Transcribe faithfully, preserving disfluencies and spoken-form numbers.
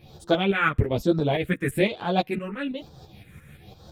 buscará la aprobación de la F T C, a la que normalmente